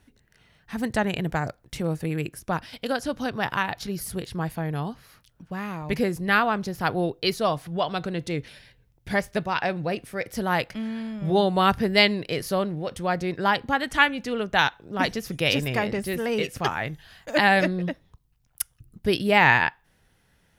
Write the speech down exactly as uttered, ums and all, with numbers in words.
Haven't done it in about two or three weeks, but it got to a point where I actually switched my phone off. Wow. Because now I'm just like, well, it's off. What am I going to do? Press the button, wait for it to like mm. warm up, and then it's on. What do I do? Like by the time you do all of that, like just forgetting just it. Go to just, sleep. It's fine. Um, but yeah,